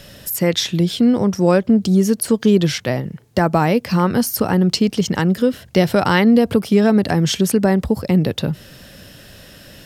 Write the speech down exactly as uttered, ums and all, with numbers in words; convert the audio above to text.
Zelt schlichen und wollten diese zur Rede stellen. Dabei kam es zu einem tätlichen Angriff, der für einen der Blockierer mit einem Schlüsselbeinbruch endete.